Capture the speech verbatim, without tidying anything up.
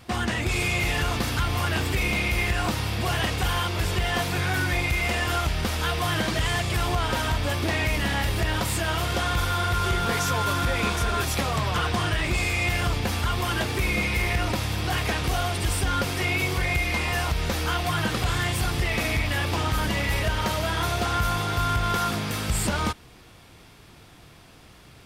Wanna heal, I wanna feel what I thought was never real. I wanna let go of the pain I felt so long. Erase all the pain till it's gone. I wanna heal, I wanna feel like I'm close to something real. I wanna find something I wanted all along. So